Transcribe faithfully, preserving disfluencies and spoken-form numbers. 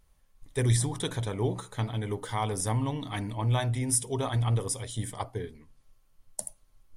Der durchsuchte Katalog kann eine lokale Sammlung, einen Online-Dienst oder ein anderes Archiv abbilden.